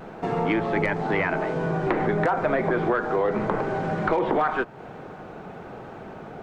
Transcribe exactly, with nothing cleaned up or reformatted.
use against the enemy. We've got to make this work, Gordon. Coast Watchers